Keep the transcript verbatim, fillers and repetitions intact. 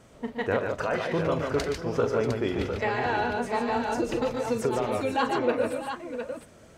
Der hat drei Stunden am Stück, das muss erstmal hinkriegen. Ja, das war mir zu, zu, zu, zu, zu lang.